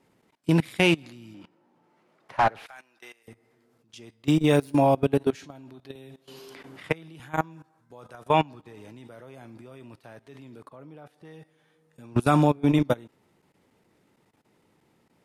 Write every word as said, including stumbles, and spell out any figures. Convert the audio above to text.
این خیلی ترفند جدی از مقابل دشمن بوده، خیلی هم با دوام بوده، یعنی برای انبیای متعدد این به کار می رفته. امروز هم ما ببینیم برای